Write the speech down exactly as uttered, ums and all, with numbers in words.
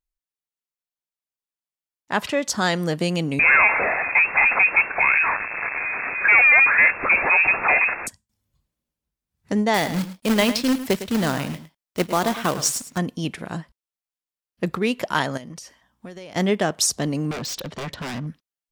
After a time living in New York, and then, in nineteen fifty-nine, they bought a house on Idra, a Greek island where they ended up spending most of their time.